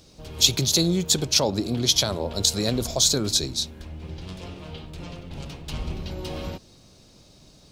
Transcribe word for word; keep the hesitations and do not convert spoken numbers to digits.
She continued to patrol the English Channel until the end of hostilities.